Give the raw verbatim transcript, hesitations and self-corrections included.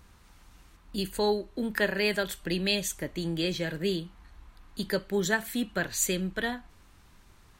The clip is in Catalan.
i fou un carrer dels primers que tingué jardí i que posà fi per sempre